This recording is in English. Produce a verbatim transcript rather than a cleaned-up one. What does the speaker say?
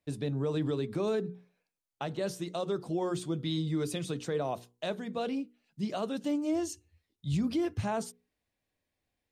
has been really, really good. I guess the other course would be you essentially trade off everybody. The other thing is you get past